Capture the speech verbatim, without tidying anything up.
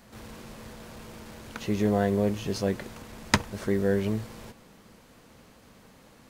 Choose your language, just like the free version.